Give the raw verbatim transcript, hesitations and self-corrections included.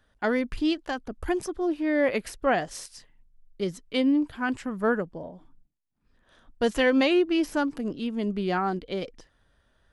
I repeat that the principle here expressed is incontrovertible, but there may be something even beyond it.